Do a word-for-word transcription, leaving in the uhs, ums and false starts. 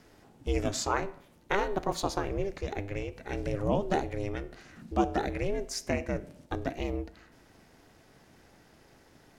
Either side and the Prophet ﷺ immediately agreed, and they wrote the agreement, but the agreement stated at the end